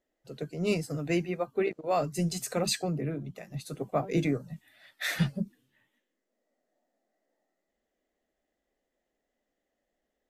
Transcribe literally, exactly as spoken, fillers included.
た時に、そのベイビーバックリブは前日から仕込んでるみたいな人とかいるよね。